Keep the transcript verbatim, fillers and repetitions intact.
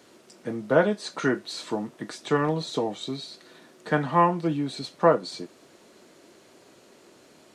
Embedded scripts from external sources can harm the user's privacy.